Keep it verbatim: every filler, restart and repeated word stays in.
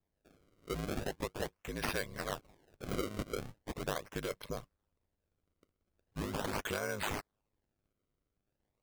Hoppar kocken i sängarna och är alltid öppna. Klärens